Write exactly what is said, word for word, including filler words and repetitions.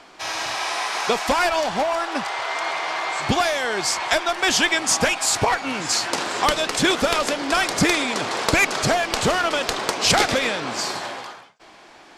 The final horn blares, and the Michigan State Spartans are the two thousand nineteen Big Ten Tournament champions.